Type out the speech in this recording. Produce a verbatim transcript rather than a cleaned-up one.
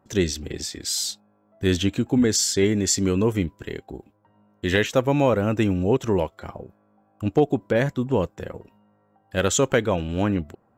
três meses, desde que comecei nesse meu novo emprego, e já estava morando em um outro local, um pouco perto do hotel. Era só pegar um ônibus